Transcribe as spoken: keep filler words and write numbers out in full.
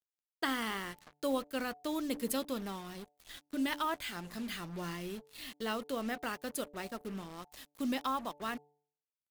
แต่ตัวกระตุ้นเนี่ยคือเจ้าตัวน้อยคุณแม่อ้อถามคำถามไว้แล้วตัวแม่ปลาก็จดไว้กับคุณหมอคุณแม่อ้อบอกว่า